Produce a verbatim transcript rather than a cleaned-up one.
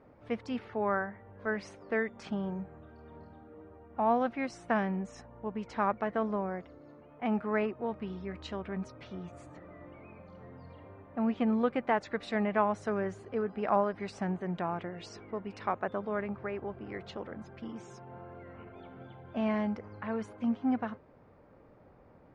fifty-four, verse thirteen. All of your sons will be taught by the Lord, and great will be your children's peace. And we can look at that scripture, and it also is, it would be all of your sons and daughters will be taught by the Lord, and great will be your children's peace. And I was thinking about